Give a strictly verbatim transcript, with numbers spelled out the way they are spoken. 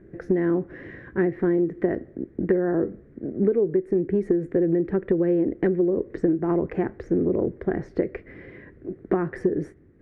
Now, I find that there are little bits and pieces that have been tucked away in envelopes and bottle caps and little plastic boxes.